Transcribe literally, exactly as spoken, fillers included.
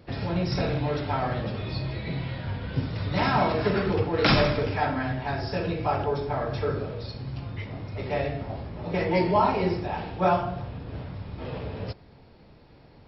twenty-seven horsepower engines. Now, a typical forty-five foot catamaran has seventy-five horsepower turbos. Okay? Okay, well, why is that? Well,